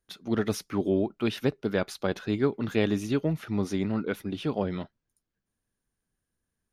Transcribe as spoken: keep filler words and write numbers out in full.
wurde das Büro durch Wettbewerbsbeiträge und Realisierung für Museen und öffentliche Räume.